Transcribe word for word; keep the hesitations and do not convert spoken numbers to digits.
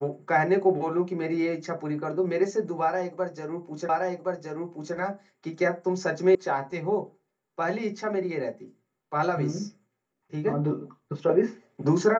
कहने को बोलूं कि मेरी ये इच्छा पूरी कर दो, मेरे से दोबारा एक बार जरूर पूछना दोबारा एक बार जरूर पूछना कि क्या तुम सच में चाहते हो। पहली इच्छा मेरी ये रहती, पहला विश, ठीक है। दूसरा विश दूसरा